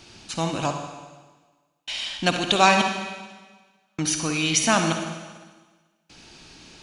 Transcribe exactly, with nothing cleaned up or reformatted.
svom radu. Na putovanje s koji sam